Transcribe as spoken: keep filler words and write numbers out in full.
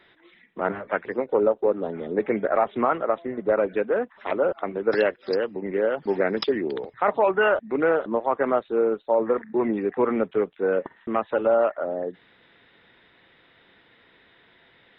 Mana taklifim qo'llab-quvvatlangan, lekin rasman, rasmiy darajada hali qandaydir reaksiya bunga bo'lganicha yo'q. Har holda buni muhokamasiz qoldirib bo'lmaydi, ko'rinib turibdi. Masala